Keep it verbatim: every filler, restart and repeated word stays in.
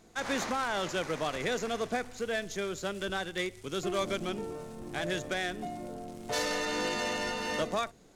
Happy smiles, everybody. Here's another Pepsodent show Sunday night at eight with Isidore Goodman and his band. The Park...